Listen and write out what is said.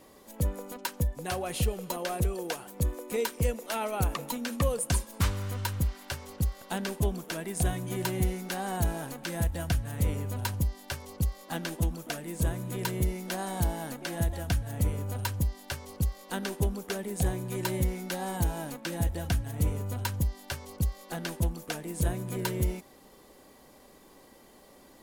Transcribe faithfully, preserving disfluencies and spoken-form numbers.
Nawashomba walowa K M R King Most Anuko mutwalizangilenga Ge Adamu na Eva Anuko mutwalizangilenga Ge Adamu na Eva Anuko mutwalizangilenga Ge Adamu na Eva Anuko mutwalizangilenga